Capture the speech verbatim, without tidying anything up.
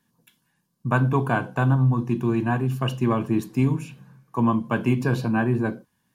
Van tocar tant en multitudinaris festivals d'estius com en petits escenaris de